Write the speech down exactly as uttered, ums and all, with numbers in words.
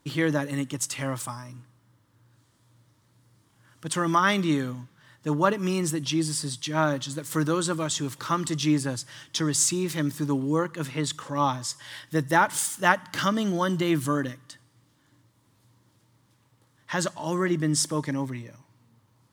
We hear that and it gets terrifying. But to remind you that what it means that Jesus is judge is that for those of us who have come to Jesus to receive him through the work of his cross, that that, that coming one day verdict has already been spoken over you.